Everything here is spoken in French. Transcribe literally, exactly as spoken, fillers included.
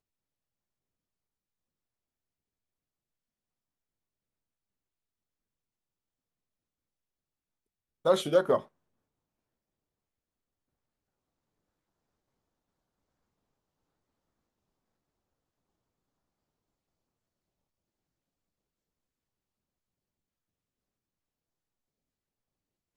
Là, je suis d'accord.